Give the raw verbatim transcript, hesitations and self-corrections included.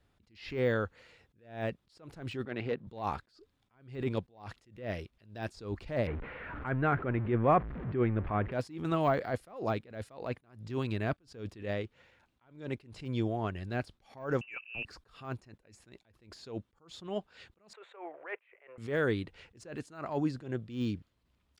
to share that sometimes you're going to hit blocks. I'm hitting a block today, and that's okay. I'm not going to give up doing the podcast, even though I, I felt like it. I felt like not doing an episode today. I'm going to continue on, and that's part of what makes content, I think, I think, so personal, but also so rich and varied, is that it's not always going to be